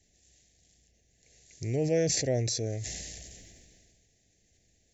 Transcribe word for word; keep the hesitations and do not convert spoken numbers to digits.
новая франция